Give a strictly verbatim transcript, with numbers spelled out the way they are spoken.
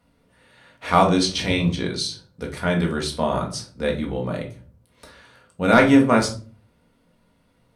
how this changes the kind of response that you will make. When I give my